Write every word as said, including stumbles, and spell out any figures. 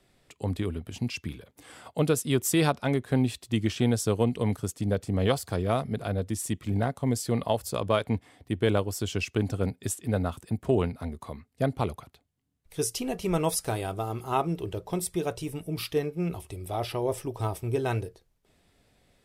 um die Olympischen Spiele. Und das I O C hat angekündigt, die Geschehnisse rund um Kristina Timajewskaja mit einer Disziplinarkommission aufzuarbeiten. Die belarussische Sprinterin ist in der Nacht in Polen angekommen. Jan Palokat. Kristina Timajewskaja war am Abend unter konspirativen Umständen auf dem Warschauer Flughafen gelandet.